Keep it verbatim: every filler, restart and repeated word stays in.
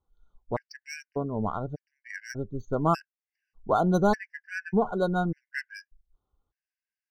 ومعرفة السماء، وأن ذلك كان معلنا